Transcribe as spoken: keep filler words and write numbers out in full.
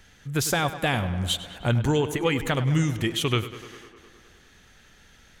the South Downs and brought it, well, you've kind of moved it sort of